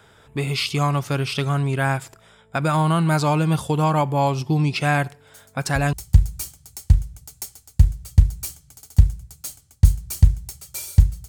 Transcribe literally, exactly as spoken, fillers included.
بهشتیان و فرشتگان می رفت و به آنان مظالم خدا را بازگو می کرد و تلنگ